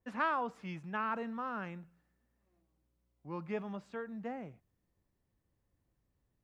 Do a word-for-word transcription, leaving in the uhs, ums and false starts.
his house, he's not in mine. We'll give him a certain day.